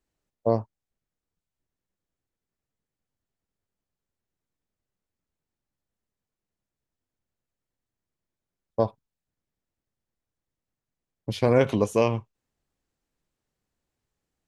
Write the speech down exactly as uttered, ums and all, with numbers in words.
اه. صح. مش هنخلص اه.